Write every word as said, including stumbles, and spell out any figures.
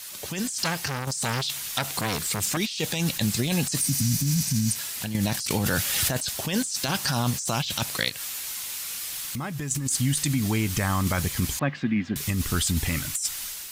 Quince.com slash upgrade for free shipping and three hundred sixty-five days on your next order. That's quince.com slash upgrade. My business used to be weighed down by the complexities of in-person payments.